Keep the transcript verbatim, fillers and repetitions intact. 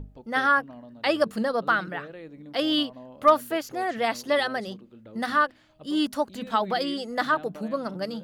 ꯅꯍꯥꯛ ꯑꯩꯒ ꯐꯨꯅꯕ ꯄꯥꯝꯕ꯭ꯔꯥ? ꯑꯩ ꯄ꯭ꯔꯣꯐꯦꯁꯅꯦꯜ ꯔꯦꯁꯂꯔ ꯑꯃꯅꯤ! ꯅꯍꯥꯛ ꯏ ꯊꯣꯛꯇ꯭ꯔꯤ ꯐꯥꯎꯕ ꯑꯩ ꯅꯍꯥꯛꯄꯨ ꯐꯨꯕ ꯉꯝꯒꯅꯤ꯫